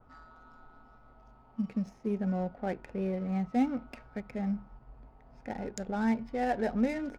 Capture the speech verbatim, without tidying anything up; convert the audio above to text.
You can see them all quite clearly, I think. If I can get out the lights, yeah, little moons